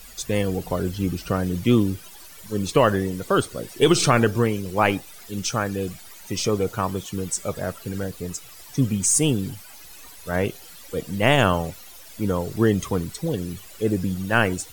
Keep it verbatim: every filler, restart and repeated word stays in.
understand what Carter G was trying to do when he started in the first place. It was trying to bring light and trying to, to show the accomplishments of African Americans to be seen, right? But now, you know, we're in twenty twenty. It'd be nice